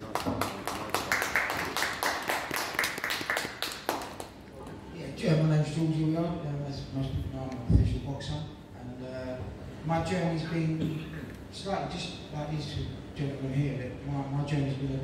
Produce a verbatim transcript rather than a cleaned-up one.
Yeah, Chair, my name's George Hilliard, um, as most people know, I'm an official boxer, and uh, my journey's been slightly just like these two gentlemen here. That my, my journey's been a